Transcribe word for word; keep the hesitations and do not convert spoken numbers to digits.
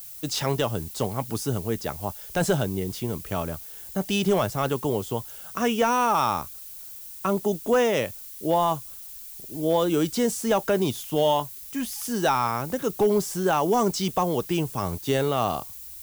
就腔调很重，他不是很会讲话，但是很年轻很漂亮。那第一天晚上他就跟我说：“哎呀，安姑贵，我我有一件事要跟你说，就是啊，那个公司啊忘记帮我订房间了。”